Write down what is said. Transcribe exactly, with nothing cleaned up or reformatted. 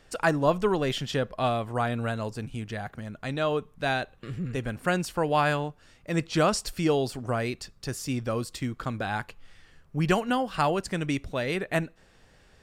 I love the relationship of Ryan Reynolds and Hugh Jackman. I know that mm-hmm. they've been friends for a while, and it just feels right to see those two come back. We don't know how it's going to be played, and